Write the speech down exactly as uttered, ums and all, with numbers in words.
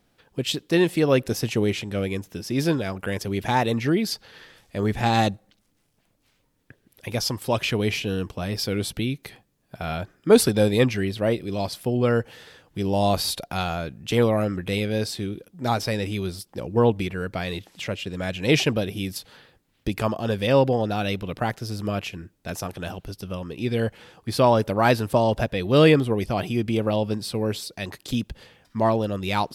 which didn't feel like the situation going into the season. Now, granted, we've had injuries, and we've had, I guess, some fluctuation in play, so to speak. Uh, mostly, though, the injuries, right? We lost Fuller. We lost uh, Jalen Armour-Davis, who, not saying that he was a world beater by any stretch of the imagination, but he's become unavailable and not able to practice as much, and that's not going to help his development either. We saw like the rise and fall of Pepe Williams, where we thought he would be a relevant source and could keep Marlon on the out